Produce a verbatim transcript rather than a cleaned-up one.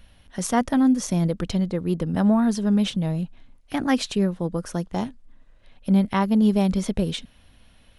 I sat down on the sand and pretended to read the Memoirs of a Missionary, and likes cheerful books like that, in an agony of anticipation.